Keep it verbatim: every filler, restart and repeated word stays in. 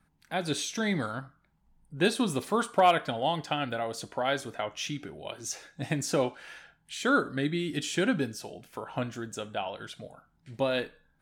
as a streamer, this was the first product in a long time that I was surprised with how cheap it was. And so, sure, maybe it should have been sold for hundreds of dollars more. But